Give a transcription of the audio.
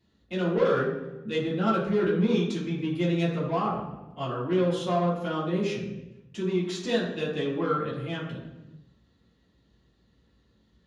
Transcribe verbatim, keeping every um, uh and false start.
In a word, they did not appear to me to be beginning at the bottom, on a real solid foundation, to the extent that they were at Hampton.